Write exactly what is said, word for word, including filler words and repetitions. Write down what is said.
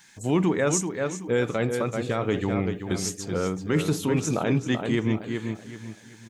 Obwohl du erst, Obwohl du erst äh, dreiundzwanzig Jahre jung bist, äh, möchtest du uns einen Einblick geben,